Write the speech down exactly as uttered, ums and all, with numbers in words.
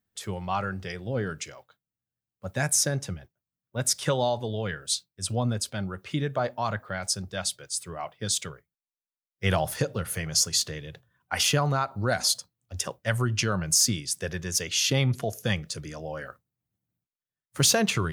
to a modern day lawyer joke. But that sentiment, let's kill all the lawyers, is one that's been repeated by autocrats and despots throughout history. Adolf Hitler famously stated, "I shall not rest until every German sees that it is a shameful thing to be a lawyer." For centuries,